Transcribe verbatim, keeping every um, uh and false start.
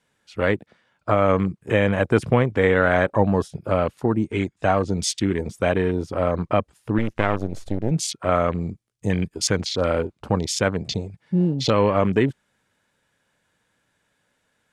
right? Um, and at this point, they are at almost uh, forty-eight thousand students. That is um, up three thousand students um, in since uh, twenty seventeen. Mm. So um, they've